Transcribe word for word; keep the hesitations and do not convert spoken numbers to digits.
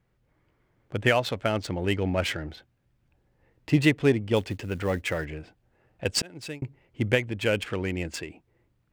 But they also found some illegal mushrooms. T J pleaded guilty to the drug charges. At sentencing, he begged the judge for leniency.